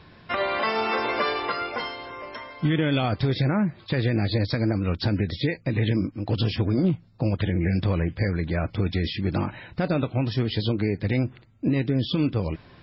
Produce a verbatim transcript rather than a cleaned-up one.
유래라 도시나 제제나제 사간남으로 참배듯이 엘리림 고조쇼군이 공호트링 렌토를 배우기야 도제 시비다 다단도 공도쇼 시송게 드링 내든 숨도